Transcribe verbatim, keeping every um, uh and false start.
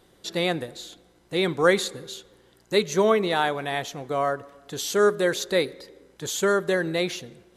understand this. They embrace this. They join the Iowa National Guard to serve their state, to serve their nation.